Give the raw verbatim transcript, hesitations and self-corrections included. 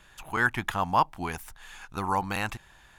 where to come up with the romantic